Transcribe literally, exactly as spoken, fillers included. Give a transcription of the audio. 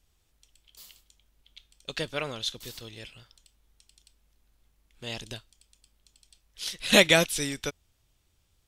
Ok, però non riesco più a toglierla. Merda. Ragazzi, aiutate.